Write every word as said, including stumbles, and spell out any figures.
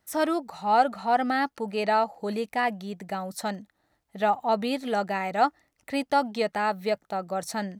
मानिसहरू घर घरमा पुगेर होलीका गीत गाउँछन् र अबिर लगाएर कृतज्ञता व्यक्त गर्छन्।